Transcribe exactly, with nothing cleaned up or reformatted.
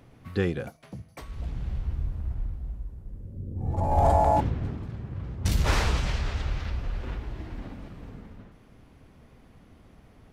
Data.